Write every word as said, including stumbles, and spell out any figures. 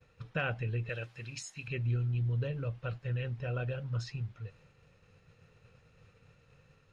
Notate le caratteristiche di ogni modello appartenente alla gamma Simple.